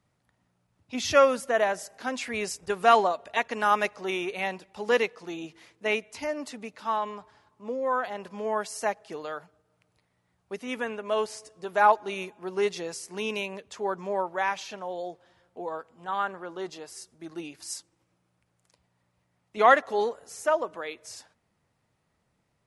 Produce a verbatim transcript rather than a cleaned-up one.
He shows that as countries develop economically and politically, they tend to become more and more secular, with even the most devoutly religious leaning toward more rational or non-religious beliefs. The article celebrates